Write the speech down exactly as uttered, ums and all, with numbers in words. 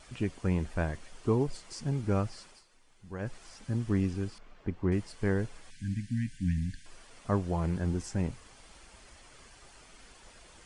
Tragically, in fact, ghosts and gusts, breaths and breezes, the Great Spirit and the Great Wind are one and the same.